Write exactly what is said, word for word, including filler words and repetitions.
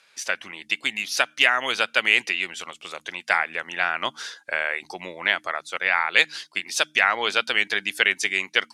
Stati Uniti, quindi sappiamo esattamente, io mi sono sposato in Italia, a Milano, eh, in comune, a Palazzo Reale, quindi sappiamo esattamente le differenze che intercorrono